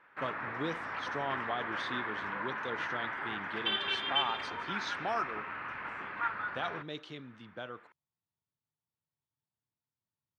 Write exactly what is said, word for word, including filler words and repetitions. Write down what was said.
But with strong wide receivers and with their strength being getting to spots, if he's smarter, that would make him the better